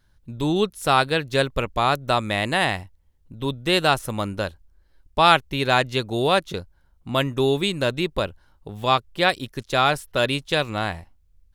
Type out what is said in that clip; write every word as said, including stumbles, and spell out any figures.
दूधसागर जलप्रपात दा मैह्‌ना ऐ "दुद्धै दा समंदर"। भारती राज्य गोवा च मंडोवी नदी पर वाक्या इक चार स्तरी झरना ऐ।